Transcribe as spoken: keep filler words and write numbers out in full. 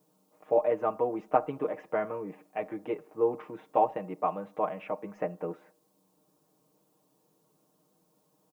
For example, we're starting to experiment with aggregate flow through stores and department store and shopping centers.